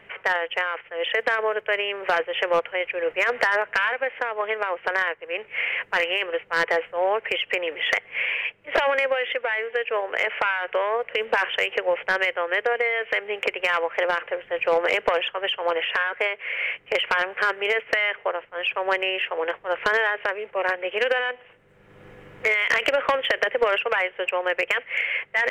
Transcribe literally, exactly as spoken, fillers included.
درجه افزایش در مورد داریم. وزش بادهای جنوبی هم در غرب سواحل و استان اردبیل برای امروز بعد از ظهر پیش بینی میشه. این سامانه بارشی برای روز جمعه فردا تو این بخشایی که گفتم ادامه داره، ضمن اینکه دیگه اواخر وقت روز جمعه بارش‌ها به شمال شرق کشورمون هم میرسه. خراسان شمالی، شمال خراسان رضوی بارندگی رو دارن. اگه بخوام شدت بارش رو برای روز جمعه بگم، در